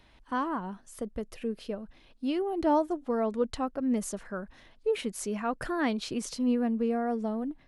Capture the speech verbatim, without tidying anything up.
"Ah," said Petruchio, "you and all the world would talk amiss of her. You should see how kind she is to me when we are alone.